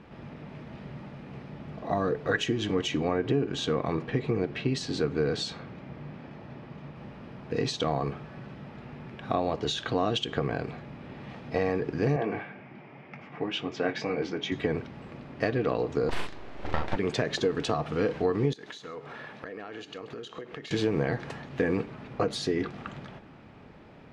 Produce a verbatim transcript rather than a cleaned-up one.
are, are choosing what you want to do. So I'm picking the pieces of this based on how I want this collage to come in. And then, of course, what's excellent is that you can edit all of this, putting text over top of it or music. So right now I just dumped those quick pictures in there. Then let's see